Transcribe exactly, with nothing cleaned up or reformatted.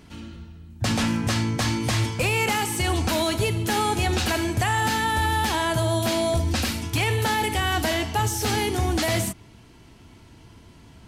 Érase un pollito bien plantado que marcaba el paso en un des...